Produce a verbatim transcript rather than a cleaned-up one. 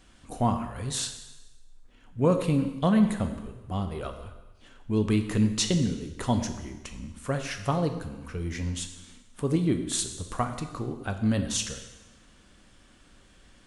Inquiries, working unencumbered by the other, will be continually contributing fresh valid conclusions for the use of the practical administrator.